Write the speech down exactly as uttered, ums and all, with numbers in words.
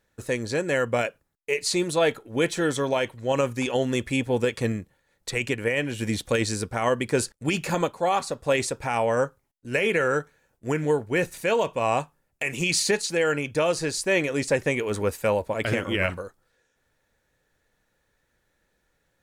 things in there, but it seems like Witchers are like one of the only people that can take advantage of these places of power, because we come across a place of power later when we're with Philippa and he sits there and he does his thing. At least I think it was with Philippa. I can't I think, remember.